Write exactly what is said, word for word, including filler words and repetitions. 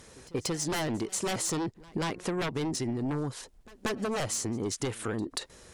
It has learned its lesson, like the robins in the north, but the lesson is different.